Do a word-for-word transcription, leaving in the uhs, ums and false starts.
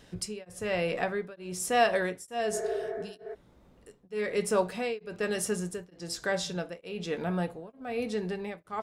T S A, everybody said, or it says the, there it's okay, but then it says it's at the discretion of the agent. And I'm like, well, what if my agent didn't have coffee